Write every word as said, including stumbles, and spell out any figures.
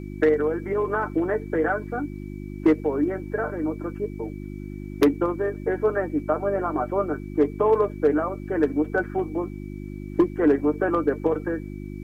pero él vio una, una esperanza que podía entrar en otro equipo. Entonces eso necesitamos en el Amazonas, que todos los pelados que les gusta el fútbol y que les gustan los deportes